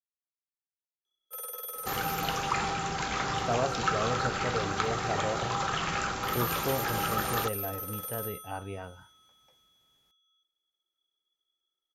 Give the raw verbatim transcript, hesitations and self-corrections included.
Estaba situado cerca del río Zadorra, justo enfrente de la ermita de Arriaga.